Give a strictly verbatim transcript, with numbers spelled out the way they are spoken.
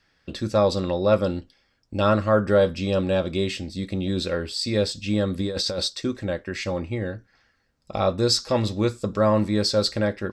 In two thousand eleven, non-hard drive G M navigations, you can use our C S G M V S S two connector shown here. Uh, this comes with the Brown V S S connector.